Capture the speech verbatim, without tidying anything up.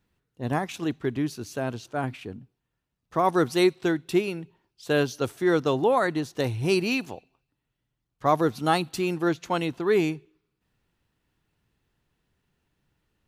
that actually produces satisfaction. Proverbs eight thirteen says the fear of the Lord is to hate evil. Proverbs nineteen verse twenty-three,